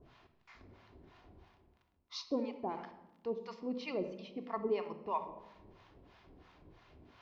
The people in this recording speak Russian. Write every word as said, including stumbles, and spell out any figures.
Что не так? То, что случилось, ищи проблему, то.